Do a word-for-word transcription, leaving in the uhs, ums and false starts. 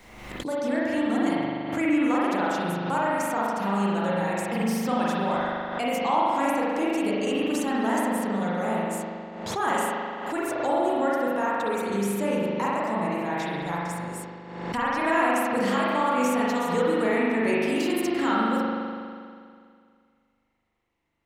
Like European linen, premium luggage options, buttery soft Italian leather bags, and so much more. And it's all priced at fifty to eighty percent less than similar brands. Plus, Quince only works with factories that use safe, ethical manufacturing practices. Pack your bags with high-quality essentials you'll be wearing for vacations to come with